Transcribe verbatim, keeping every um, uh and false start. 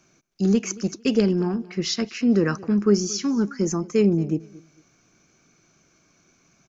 Il explique également que chacune de leurs compositions représentait une idée.